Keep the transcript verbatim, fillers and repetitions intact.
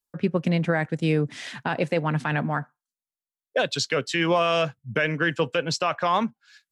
people can interact with you uh, if they want to find out more? Yeah, just go to uh, ben greenfield fitness dot com.